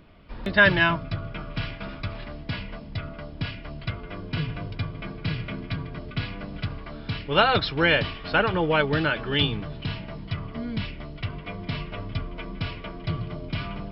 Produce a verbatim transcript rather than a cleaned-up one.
Anytime now. Well, that looks red, so I don't know why we're not green.